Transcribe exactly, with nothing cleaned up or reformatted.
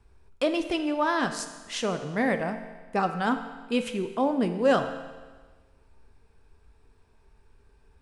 Anything you ask, short of murder, Governor, if you only will.